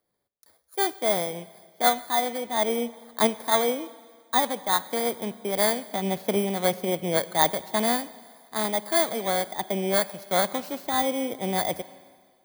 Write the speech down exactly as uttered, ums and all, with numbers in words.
Susan, so hi everybody, I'm Kelly. I have a doctorate in theater from the City University of New York Graduate Center, and I currently work at the New York Historical Society in their education.